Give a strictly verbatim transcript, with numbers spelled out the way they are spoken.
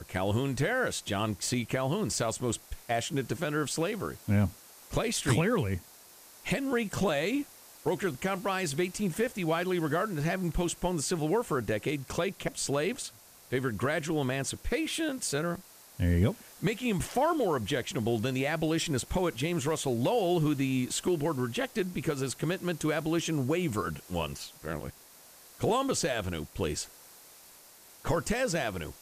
Calhoun Terrace, John C. Calhoun, South's most passionate defender of slavery. Yeah. Clay Street. Clearly. Henry Clay, brokered the Compromise of eighteen fifty, widely regarded as having postponed the Civil War for a decade. Clay kept slaves, favored gradual emancipation, et cetera. There you go. Making him far more objectionable than the abolitionist poet James Russell Lowell, who the school board rejected because his commitment to abolition wavered once, apparently. Columbus Avenue, please. Cortez Avenue,